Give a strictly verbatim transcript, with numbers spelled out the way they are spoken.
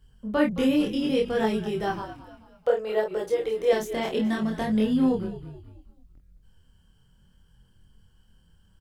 बड्डे हीरे पर आई गेदा हा, पर मेरा बजट एह्दे आस्तै इन्ना मता नेईं होग।